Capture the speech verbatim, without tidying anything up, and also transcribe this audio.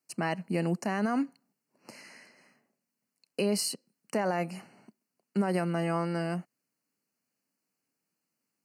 és már jön utánam. És tényleg nagyon-nagyon